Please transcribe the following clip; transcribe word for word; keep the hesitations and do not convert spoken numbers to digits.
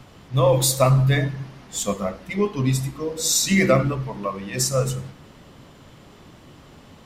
No obstante, su atractivo turístico sigue dando por la belleza de su entorno.